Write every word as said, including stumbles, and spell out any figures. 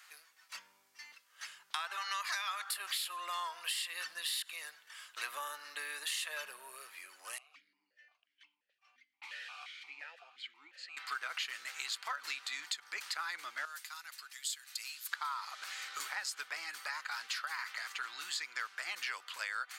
I don't know how it took so long to shed this skin, live under the shadow of your wing. The album's rootsy production is partly due to big-time Americana producer Dave Cobb, who has the band back on track after losing their banjo player